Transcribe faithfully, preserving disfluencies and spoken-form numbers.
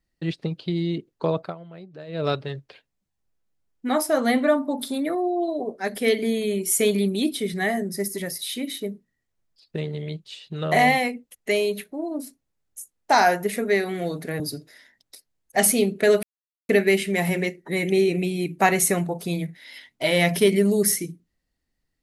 Eles têm que colocar uma ideia lá dentro. Nossa, lembra um pouquinho aquele Sem Limites, né? Não sei se tu já assististe. Sem limite, não. É, que tem, tipo. Tá, deixa eu ver um outro. Assim, pelo que escreveste, me, arreme- me, me pareceu um pouquinho. É aquele Lucy.